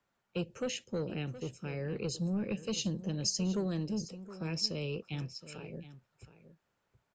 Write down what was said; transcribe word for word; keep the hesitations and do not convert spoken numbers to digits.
A push-pull amplifier is more efficient than a single-ended Class A amplifier.